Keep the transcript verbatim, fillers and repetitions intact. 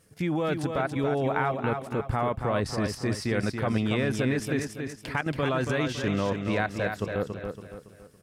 A few words about your outlook for power prices this year and the coming years, and is this cannibalization of the assets of the